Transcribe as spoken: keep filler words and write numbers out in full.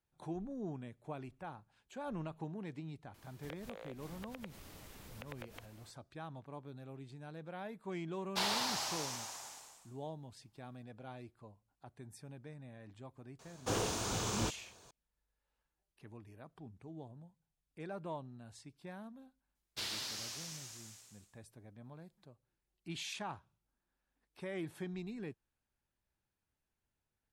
comune qualità, cioè hanno una comune dignità, tant'è vero che i loro nomi, noi eh, lo sappiamo proprio nell'originale ebraico, i loro nomi sono, l'uomo si chiama in ebraico, attenzione bene, è il gioco dei termini, Ish, che vuol dire appunto uomo, e la donna si chiama, dice la Genesi nel testo che abbiamo letto, Isha, che è il femminile.